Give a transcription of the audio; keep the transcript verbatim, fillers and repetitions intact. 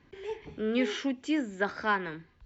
не шути с зоханом